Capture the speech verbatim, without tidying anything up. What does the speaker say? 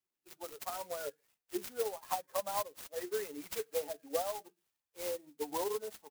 This was a time where Israel had come out of slavery in Egypt. They had dwelled in the wilderness for